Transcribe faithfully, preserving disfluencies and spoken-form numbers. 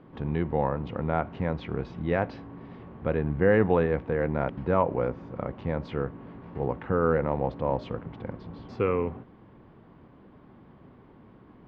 to newborns are not cancerous yet, but invariably, if they are not dealt with, uh, cancer will occur in almost all circumstances. So